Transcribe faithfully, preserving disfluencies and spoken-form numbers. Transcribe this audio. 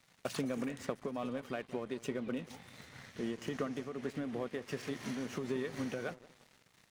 Trusting company, सबको मालूम है फ्लाइट बहुत ही अच्छी कंपनी है। तो ये थ्री ट्वेंटी फोर रुपीज़ में बहुत ही अच्छे शूज़ है ये विंटर का।